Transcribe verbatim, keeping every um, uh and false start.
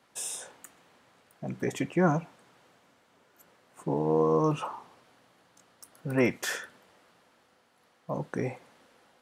and paste it here for rate. Okay,